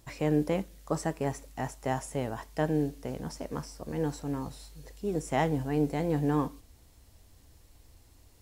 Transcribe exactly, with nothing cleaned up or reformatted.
gente, cosa que hasta hace bastante, no sé, más o menos unos quince años, veinte años no,